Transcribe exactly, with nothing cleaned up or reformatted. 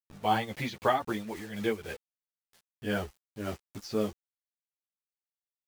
buying a piece of property and what you're going to do with it. Yeah, yeah. It's uh,